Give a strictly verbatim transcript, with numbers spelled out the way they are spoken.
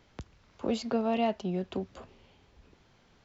пусть говорят ютуб